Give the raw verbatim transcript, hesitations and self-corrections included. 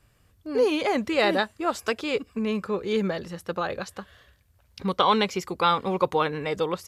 Mm. Niin, en tiedä. Mm. Jostakin niin kuin ihmeellisestä paikasta. Mutta onneksi siis kukaan ulkopuolinen ei tullut